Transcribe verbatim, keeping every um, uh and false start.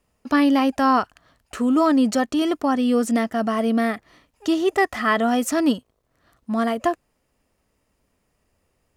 तपाईँलाई त ठुलो अनि जटिल परियोजनाका बारेमा केही त थाहा रहेछ नि। मलाई त